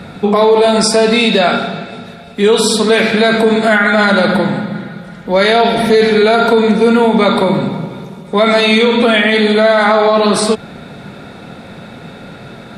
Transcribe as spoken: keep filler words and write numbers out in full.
قولا سديدا يصلح لكم أعمالكم ويغفر لكم ذنوبكم ومن يطع الله ورسوله